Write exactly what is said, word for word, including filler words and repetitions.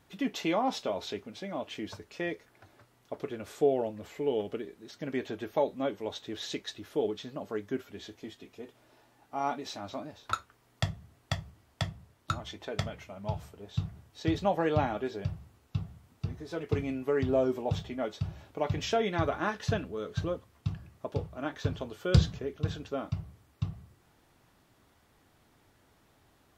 You can do T R style sequencing. I'll choose the kick. I'll put in a four on the floor, but it, it's going to be at a default note velocity of sixty-four, which is not very good for this acoustic kit. Uh, and it sounds like this. I'll actually take the metronome off for this. See, it's not very loud, is it? It's only putting in very low velocity notes. But I can show you now that accent works. Look, I'll put an accent on the first kick. Listen to that.